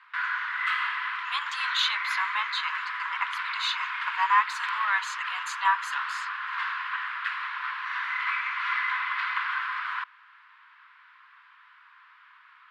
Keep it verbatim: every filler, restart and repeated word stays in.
Mindian ships are mentioned in the expedition of Anaxagoras against Naxos.